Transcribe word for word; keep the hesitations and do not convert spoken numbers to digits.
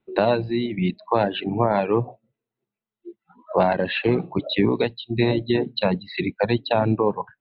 Abatazi bitwaje intwaro barashe ku kibuga cy'indege cya gisirikare cya Ndolo